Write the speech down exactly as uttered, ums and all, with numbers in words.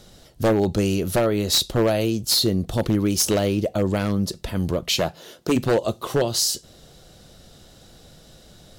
There will be various parades in Poppy Wreaths laid around Pembrokeshire. People across